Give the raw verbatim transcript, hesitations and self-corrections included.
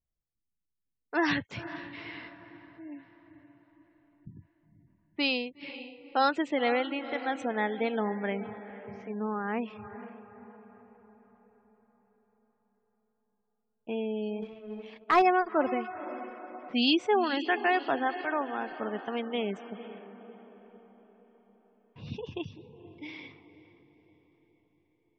Ah, sí. Sí. ¿Cuándo se celebra el Día Internacional del Hombre? Si no hay. Eh... Ah, ya me acordé. Sí, según esto acaba de pasar, pero me acordé también de esto.